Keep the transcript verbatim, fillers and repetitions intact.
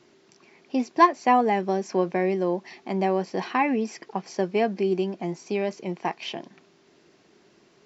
his blood cell levels were very low and there was A high risk of severe bleeding and serious infection